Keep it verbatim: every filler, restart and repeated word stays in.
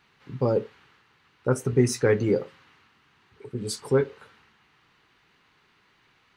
but that's the basic idea. If we just click,